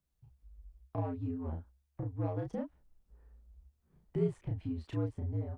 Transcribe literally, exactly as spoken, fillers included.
Are you a, a relative? This confused Joyce anew.